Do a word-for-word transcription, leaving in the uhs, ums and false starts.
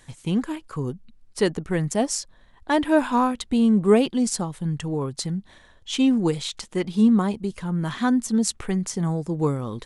"I think I could," said the princess, and her heart being greatly softened towards him, she wished that he might become the handsomest prince in all the world,